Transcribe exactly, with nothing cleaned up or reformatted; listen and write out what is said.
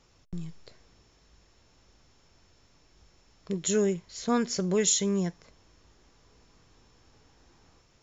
джой солнца больше нет